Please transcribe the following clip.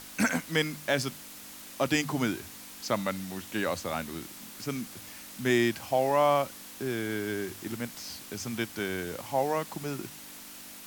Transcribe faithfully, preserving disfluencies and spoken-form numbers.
Men altså, og det er en komedie, som man måske også har regnet ud. Sådan med et horror øh, element, sådan lidt øh, horror-komedie.